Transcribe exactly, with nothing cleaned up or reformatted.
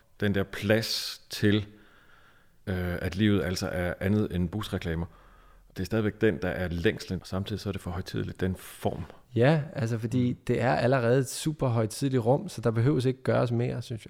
den der plads til, øh, at livet altså er andet end busreklamer. Det er stadigvæk den, der er længslen. Samtidig så er det for højtideligt, den form. Ja, altså fordi det er allerede et super højtideligt rum, så der behøves ikke gøres mere, synes jeg.